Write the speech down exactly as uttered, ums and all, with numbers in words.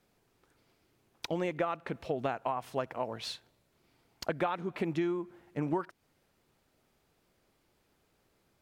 Only a God could pull that off like ours. A God who can do and work